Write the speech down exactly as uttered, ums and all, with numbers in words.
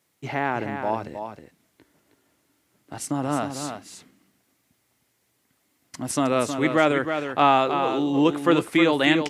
He had and bought it. Bought it. That's not That's us. Not us. That's not That's us. Not We'd, us. Rather, We'd rather uh, uh, look for the field and